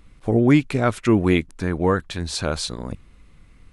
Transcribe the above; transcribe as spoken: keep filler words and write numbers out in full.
For week after week they worked incessantly.